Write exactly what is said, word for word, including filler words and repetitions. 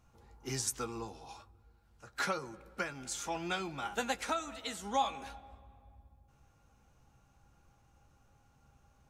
is the law. The code bends for no man. Then the code is wrong.